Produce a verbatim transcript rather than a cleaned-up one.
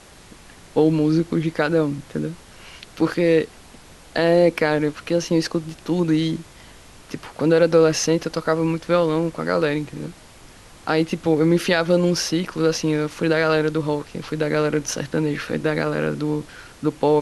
ou músico de cada um, entendeu? Porque, é, cara, porque assim, eu escuto de tudo e, tipo, quando eu era adolescente eu tocava muito violão com a galera, entendeu? Aí, tipo, eu me enfiava num ciclo, assim, eu fui da galera do rock, eu fui da galera do sertanejo, fui da galera do, do pop.